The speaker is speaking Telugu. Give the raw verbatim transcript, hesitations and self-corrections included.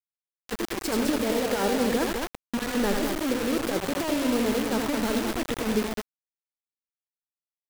చమురు ధరల కారణంగా మన నగర వెలుగులు తగ్గుతాయేమోనని కాస్త భయం పట్టుకుంది.